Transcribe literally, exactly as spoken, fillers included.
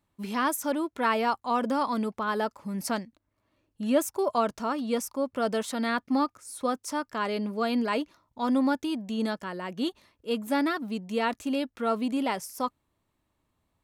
भ्यासहरू प्रायः अर्ध अनुपालक हुन्छन्, यसको अर्थ यसको प्रदर्शनात्मक, स्वच्छ कार्यान्वयनलाई अनुमति दिनाका लागि एकजना विद्यार्थीले प्रविधिलाई सक्